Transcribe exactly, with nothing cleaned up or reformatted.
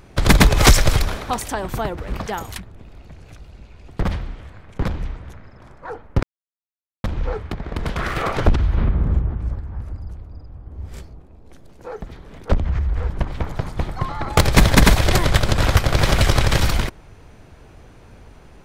Hostile firebreak down.